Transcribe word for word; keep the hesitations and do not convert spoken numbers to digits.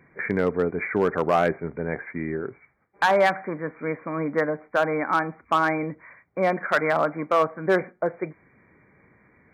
over the short horizon of the next few years? I actually just recently did a study on spine and cardiology both, and there's a